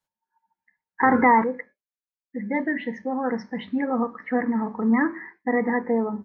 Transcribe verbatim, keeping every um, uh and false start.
Ардарік, здибивши свого розпашнілого чорного коня перед Гатилом,